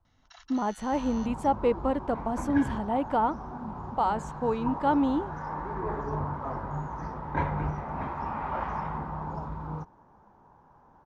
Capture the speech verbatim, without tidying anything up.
माझा हिंदीचा पेपर तपासून झालाय का? पास होईन का मी?